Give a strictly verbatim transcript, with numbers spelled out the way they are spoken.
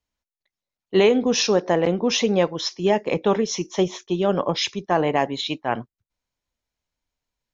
Lehengusu eta lehengusina guztiak etorri zitzaizkion ospitalera bisitan.